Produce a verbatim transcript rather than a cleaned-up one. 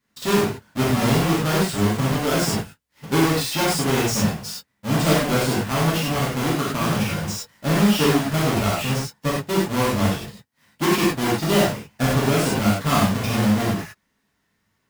Two, with no price or from Progressive. It's just the way it sounds. You tell Progressive how much you want to pay for car insurance, and they'll show you coverage options that fit your budget. Get your quote today at progressive dot com.